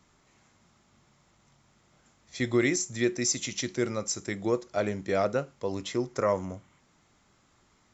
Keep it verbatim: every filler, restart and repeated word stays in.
фигурист две тысячи четырнадцатый год олимпиада получил травму